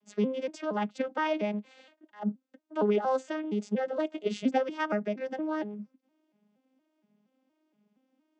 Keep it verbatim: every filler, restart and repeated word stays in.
we needed to elect Joe Biden. Um, but we also need to know that like the issues that we have are bigger than one.